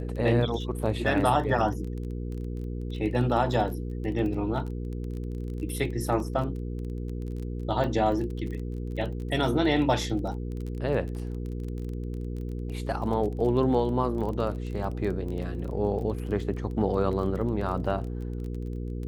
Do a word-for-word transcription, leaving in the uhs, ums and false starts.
Eğer olursa aşağıya. Daha cazip. Şeyden daha cazip. Ne denir ona? Yüksek lisanstan daha cazip gibi. Ya en azından en başında. Evet. İşte ama olur mu olmaz mı o da şey yapıyor beni yani. O o süreçte çok mu oyalanırım ya da